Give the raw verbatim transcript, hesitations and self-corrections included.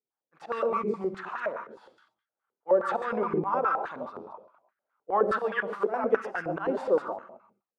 until it leaves new tires, or until a new model comes out, or until your friend gets a nicer one,